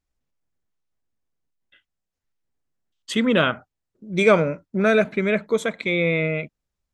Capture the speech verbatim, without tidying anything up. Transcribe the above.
Sí, mira, digamos, una de las primeras cosas que,